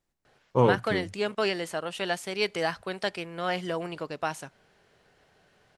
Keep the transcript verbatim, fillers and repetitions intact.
Más Ok. con el tiempo y el desarrollo de la serie te das cuenta que no es lo único que pasa.